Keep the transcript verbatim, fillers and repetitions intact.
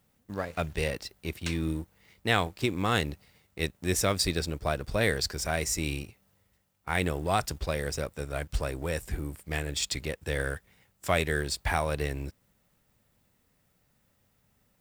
right. a bit. If you now keep in mind, it this obviously doesn't apply to players because I see, I know lots of players out there that I play with who've managed to get their fighters, paladins,